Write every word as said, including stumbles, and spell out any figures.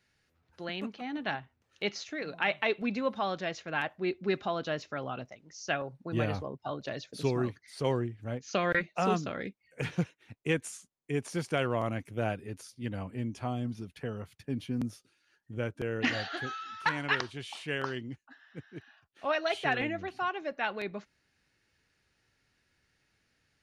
Blame Canada. It's true. I, I we do apologize for that. We we apologize for a lot of things. So we yeah. might as well apologize for the sorry, smoke. Sorry, right? Sorry. So um, sorry. It's it's just ironic that it's, you know, in times of tariff tensions that they're that Canada is just sharing. Oh, I like sharing that. I never thought of it that way before.